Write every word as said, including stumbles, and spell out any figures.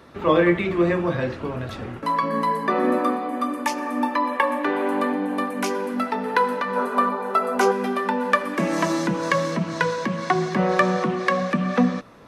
Priority जो है वो हेल्थ को होना चाहिए।